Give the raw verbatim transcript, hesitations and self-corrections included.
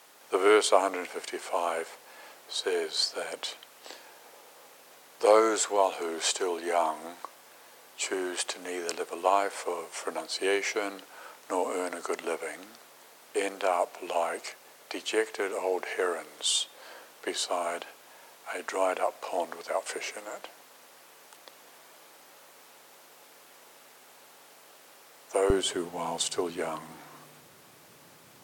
The verse one hundred fifty-five says that those while who are still young choose to neither live a life of renunciation nor earn a good living, end up like dejected old herons beside a dried up pond without fish in it. Those who while still young